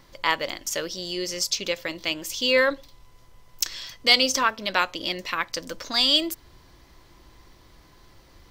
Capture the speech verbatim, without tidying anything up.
evidence. So he uses two different things here. Then he's talking about the impact of the planes.